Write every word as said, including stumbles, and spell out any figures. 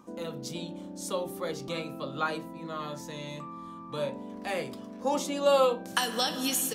F G, So Fresh Gang for life, you know what I'm saying? But, hey, who she love? I love you so